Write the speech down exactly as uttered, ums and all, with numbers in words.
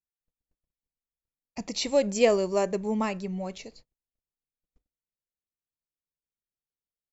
А ты чего делаю, Влада бумаги мочит?